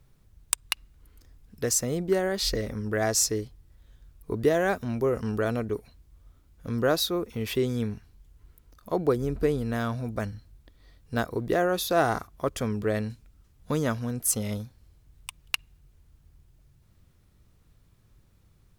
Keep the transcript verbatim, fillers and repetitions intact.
Dasanyi biara hyɛ mbra ase. Obiara mbor mbra no do. Mbra so nhwɛ enyim. Ɔbɔ nyimpa nyinaa ho ban. Na obiara so a ɔto mbra no, onya ho nteɛe.